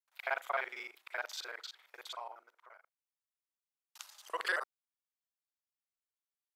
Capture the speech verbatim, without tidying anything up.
Cat five e, Cat six, it's all in the prep. Okay.